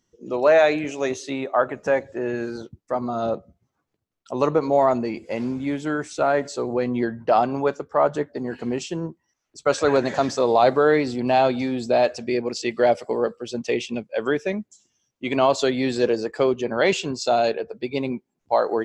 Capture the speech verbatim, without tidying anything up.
the way I usually see architect is from a a little bit more on the end user side. So when you're done with a project in your commission, especially when it comes to the libraries, you now use that to be able to see a graphical representation of everything. You can also use it as a code generation side at the beginning part where